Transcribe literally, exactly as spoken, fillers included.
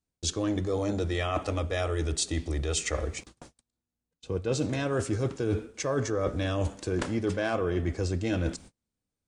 is going to go into the Optima battery that's deeply discharged. So it doesn't matter if you hook the charger up now to either battery, because again, it's